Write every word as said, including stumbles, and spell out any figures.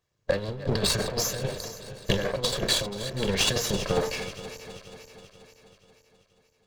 La limite de ce concept est la construction même du châssis coque.